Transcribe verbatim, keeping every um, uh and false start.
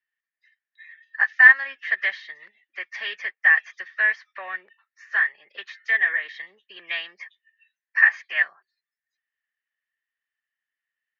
A family tradition dictated that the firstborn son in each generation be named Pascal.